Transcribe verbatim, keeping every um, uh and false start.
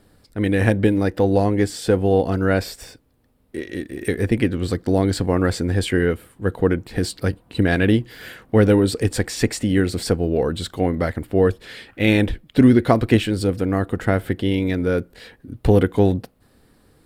I mean, it had been like the longest civil unrest. It, it, I think it was like the longest civil unrest in the history of recorded his like humanity, where there was it's like sixty years of civil war just going back and forth, and through the complications of the narco trafficking and the political